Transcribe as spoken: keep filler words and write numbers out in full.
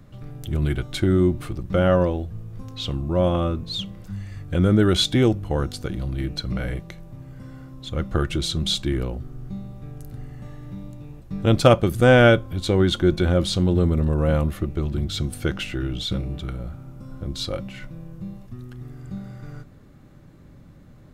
You'll need a tube for the barrel, some rods, and then there are steel ports that you'll need to make. So I purchased some steel. And on top of that, it's always good to have some aluminum around for building some fixtures and, uh, and such.